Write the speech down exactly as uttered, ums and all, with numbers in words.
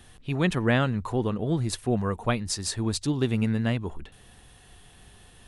He went around and called on all his former acquaintances who were still living in the neighborhood.